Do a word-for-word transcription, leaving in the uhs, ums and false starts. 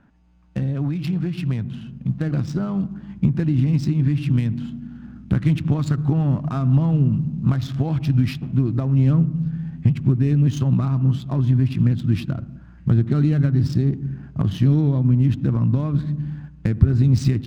é, o I D Investimentos, integração, inteligência e investimentos, para que a gente possa, com a mão mais forte do, do, da União, a gente poder nos somarmos aos investimentos do Estado. Mas eu quero lhe agradecer ao senhor, ao ministro Lewandowski, é, pelas iniciativas